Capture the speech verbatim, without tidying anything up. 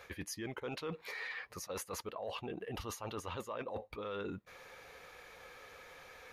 qualifizieren könnte. Das heißt, das wird auch eine interessante Sache sein, ob äh,